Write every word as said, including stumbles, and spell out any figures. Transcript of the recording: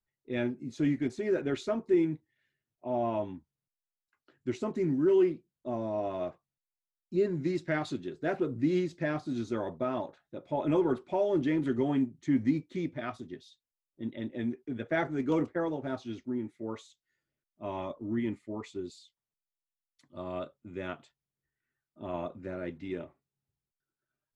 And so you can see that there's something, um, there's something really uh, in these passages. That's what these passages are about. That Paul, in other words, Paul and James are going to the key passages, and and and the fact that they go to parallel passages reinforce uh, reinforces uh, that uh, that idea.